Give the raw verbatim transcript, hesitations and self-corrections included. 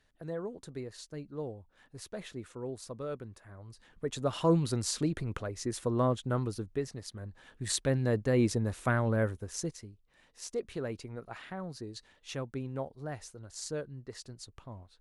and there ought to be a state law, especially for all suburban towns, which are the homes and sleeping places for large numbers of businessmen who spend their days in the foul air of the city, stipulating that the houses shall be not less than a certain distance apart.